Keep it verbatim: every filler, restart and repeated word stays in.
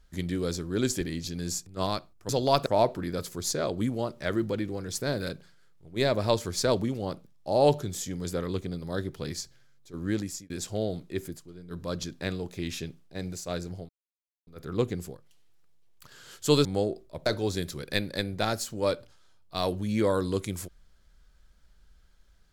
you can do as a real estate agent is not, there's a lot of property that's for sale. We want everybody to understand that when we have a house for sale, we want all consumers that are looking in the marketplace to really see this home if it's within their budget and location and the size of home that they're looking for. So there's more that goes into it. And, and that's what uh, we are looking for.